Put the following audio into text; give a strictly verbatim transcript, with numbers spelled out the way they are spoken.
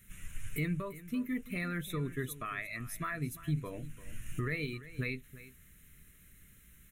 In both Tinker Tailor Soldier Spy and Smiley's People, Raid played